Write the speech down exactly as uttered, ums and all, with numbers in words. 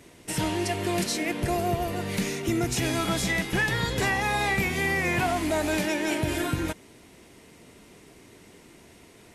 손잡고 싶고 힘맞추고 싶은데 이런 맘을